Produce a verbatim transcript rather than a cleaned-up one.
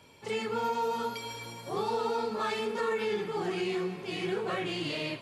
ஓம் ஐந்தொழில் புரியும் திருவடியே